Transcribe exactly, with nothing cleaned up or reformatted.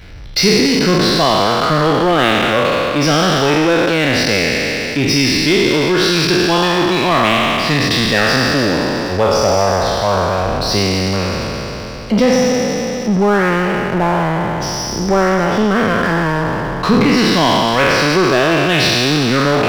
Tiffany Cook's father, Colonel Brian Cook, is on his way to Afghanistan. It's his fifth overseas deployment with the Army since two thousand four. What's the hardest part about seeing him leave? Just worrying that, worrying that he might not. Cook is a song, Red Silver Valley High School, Yermo